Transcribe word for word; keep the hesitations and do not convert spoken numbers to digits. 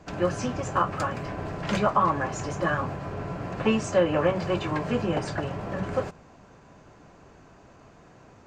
Your seat is upright and your armrest is down. Please stow your individual video screen and foot